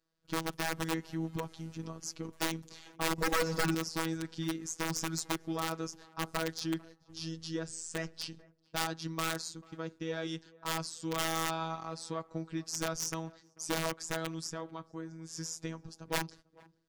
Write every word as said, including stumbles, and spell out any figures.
Que eu vou até abrir aqui o bloquinho de notas que eu tenho. Algumas atualizações aqui estão sendo especuladas a partir de dia sete tá, de março, que vai ter aí a sua, a sua concretização, se a Rockstar anunciar alguma coisa nesses tempos, tá bom?